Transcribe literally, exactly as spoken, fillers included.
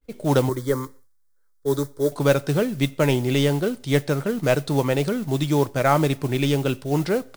கூட முடியும். பொது போக்குவரத்துகள், விற்பனை நிலையங்கள், தியேட்டர்கள், மருத்துவமனைகள், முதியோர் பராமரிப்பு நிலையங்கள் போன்ற